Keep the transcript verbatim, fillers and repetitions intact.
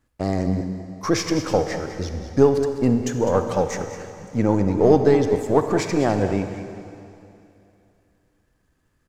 And Christian culture is built into our culture. You know, in the old days, before Christianity,